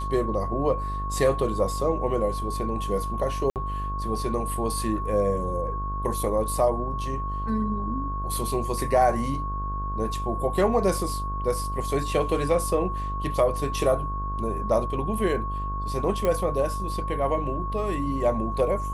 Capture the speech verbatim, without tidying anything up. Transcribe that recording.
pego na rua sem autorização, ou melhor, se você não tivesse com cachorro, se você não fosse é, profissional de saúde, uhum. ou se você não fosse gari, né? Tipo, qualquer uma dessas, dessas profissões tinha autorização que precisava ser tirado, né, dado pelo governo. Se você não tivesse uma dessas, você pegava a multa e a multa era